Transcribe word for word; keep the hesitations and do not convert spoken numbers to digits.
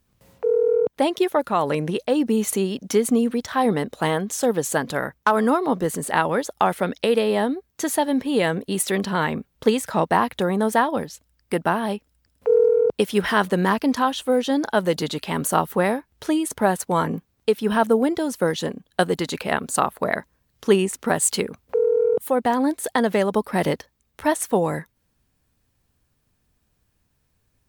Thank you for calling the A B C Disney Retirement Plan Service Center. Our normal business hours are from eight a.m. to seven p.m. Eastern Time. Please call back during those hours. Goodbye. If you have the Macintosh version of the Digicam software, please press one. If you have the Windows version of the Digicam software, please press two. For balance and available credit, press four.